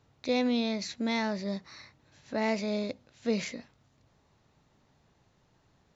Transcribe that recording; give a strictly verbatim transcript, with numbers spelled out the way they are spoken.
Jamie smells a fatty fish.